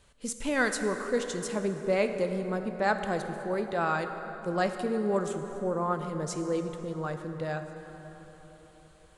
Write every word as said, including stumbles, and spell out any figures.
His parents, who were Christians, having begged that he might be baptized before he died, the life-giving waters were poured on him as he lay between life and death.